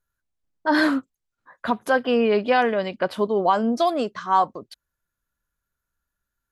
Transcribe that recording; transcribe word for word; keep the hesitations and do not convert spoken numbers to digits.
갑자기 얘기하려니까 저도 완전히 다